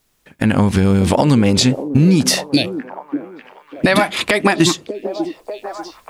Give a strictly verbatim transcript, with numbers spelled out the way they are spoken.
En over heel veel andere mensen niet. Nee. Nee, maar kijk maar. Dus,